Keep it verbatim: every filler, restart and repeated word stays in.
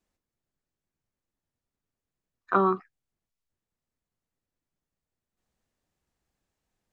اه.